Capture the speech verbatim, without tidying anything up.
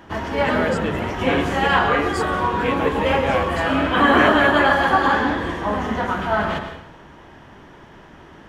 interested in different ways, and I think that